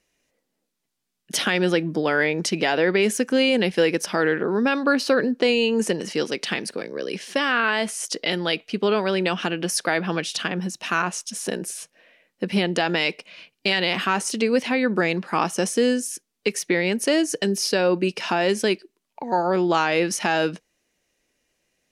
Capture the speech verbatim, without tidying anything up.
time is like blurring together basically, and I feel like it's harder to remember certain things, and it feels like time's going really fast, and like people don't really know how to describe how much time has passed since the pandemic, and it has to do with how your brain processes experiences. And so because like our lives have